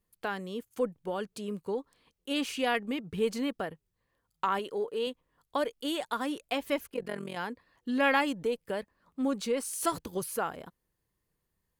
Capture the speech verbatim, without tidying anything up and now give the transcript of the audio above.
Pakistani football team को Asiad में भेजने पर आई ओ ए और ए आई एफ एफ के दरमियान लड़ाई देख कर मुझे सख्त गुस्सा आया।